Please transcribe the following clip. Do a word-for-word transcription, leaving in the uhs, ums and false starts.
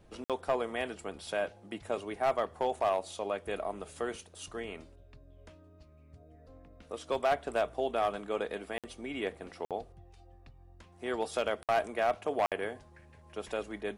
There's no color management set because we have our profile selected on the first screen. Let's go back to that pull down and go to Advanced Media Control. Here we'll set our pattern gap to wider, just as we did